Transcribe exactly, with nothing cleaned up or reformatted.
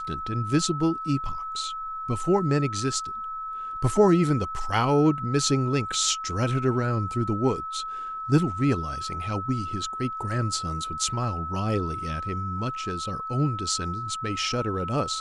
invisible epochs, before men existed, before even the proud missing link strutted around through the woods, little realizing how we, his great-grandsons, would smile wryly at him, much as our own descendants may shudder at us